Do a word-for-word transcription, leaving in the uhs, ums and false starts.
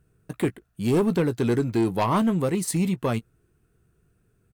rocket ஏவுதளத்திலிருந்து வானம் வரை சீறிப்பாய்